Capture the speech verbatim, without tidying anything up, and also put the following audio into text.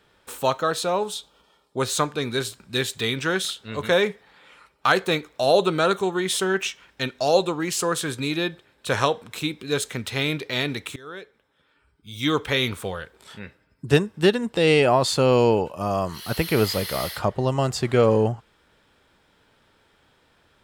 fuck ourselves with something this this dangerous, mm-hmm. okay? I think all the medical research and all the resources needed to help keep this contained and to cure it, you're paying for it. Mm. Didn't didn't they also? Um, I think it was like a couple of months ago.